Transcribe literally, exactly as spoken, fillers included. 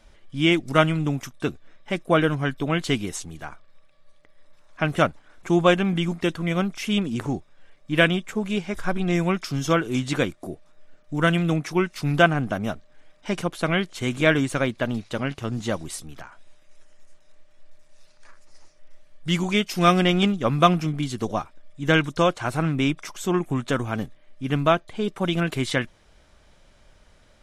이에 우라늄 농축 등 핵 관련 활동을 제기했습니다. 한편 조 바이든 미국 대통령은 취임 이후 이란이 초기 핵 합의 내용을 준수할 의지가 있고 우라늄 농축을 중단한다면 핵 협상을 재개할 의사가 있다는 입장을 견지하고 있습니다. 미국의 중앙은행인 연방준비제도가 이달부터 자산 매입 축소를 골자로 하는 이른바 테이퍼링을 개시할